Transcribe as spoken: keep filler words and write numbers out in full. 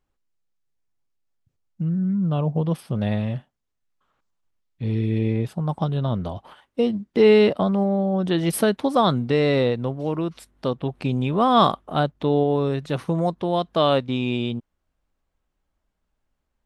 うーん、なるほどっすね。ええ、そんな感じなんだ。え、で、あのーじゃあ実際登山で登るっつった時には、あと、じゃあ、ふもとあたり